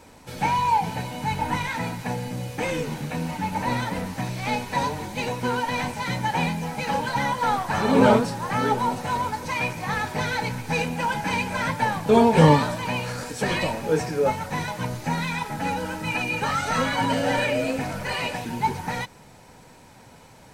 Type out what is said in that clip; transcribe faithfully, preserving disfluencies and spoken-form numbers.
Donc, non. Sur le temps, ouais, excusez-moi.